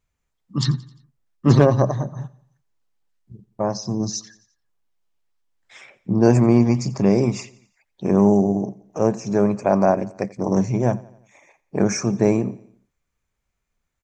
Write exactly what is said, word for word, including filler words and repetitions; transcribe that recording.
Próximos. Em dois mil e vinte e três, eu, antes de eu entrar na área de tecnologia, eu estudei